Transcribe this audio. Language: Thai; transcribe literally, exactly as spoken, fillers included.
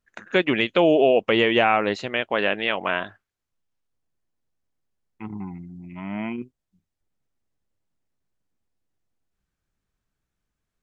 ก็อยู่ในตู้โอบไปยาวๆเลยใช่ไหมกว่าจะนี่ออกมาอืม